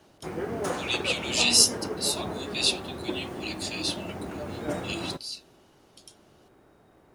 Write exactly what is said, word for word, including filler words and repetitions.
Les biologistes ce groupe est surtout connu pour la création de colonies Rifts.